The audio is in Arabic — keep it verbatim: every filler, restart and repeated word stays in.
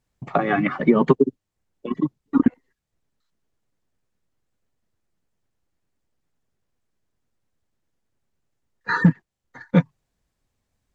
فيعني يعتبر.